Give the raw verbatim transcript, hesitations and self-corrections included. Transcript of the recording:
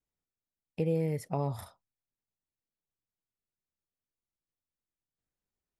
It is. Oh,